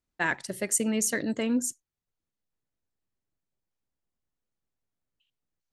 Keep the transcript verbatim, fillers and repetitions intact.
back to fixing these certain things?